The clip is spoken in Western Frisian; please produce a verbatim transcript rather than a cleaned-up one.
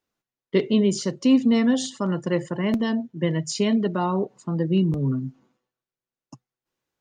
De inisjatyfnimmers fan it referindum binne tsjin de bou fan de wynmûnen.